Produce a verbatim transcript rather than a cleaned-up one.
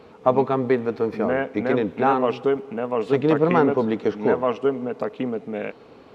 Apo kam bit vetëm fjalë? I keni plan? Ne vazhdojmë, ne vazhdojmë takimet, publikisht, ne vazhdojmë me takimet me